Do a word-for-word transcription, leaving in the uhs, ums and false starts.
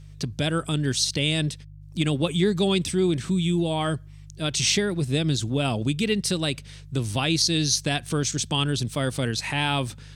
to better understand, you know, what you're going through and who you are, uh, to share it with them as well. We get into like the vices that first responders and firefighters have,